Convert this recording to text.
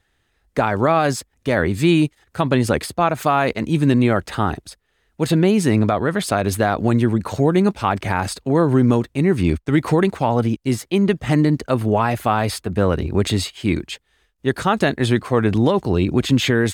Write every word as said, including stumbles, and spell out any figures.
Guy Raz, Gary Vee, companies like Spotify, and even the New York Times. What's amazing about Riverside is that when you're recording a podcast or a remote interview, the recording quality is independent of Wi-Fi stability, which is huge. Your content is recorded locally, which ensures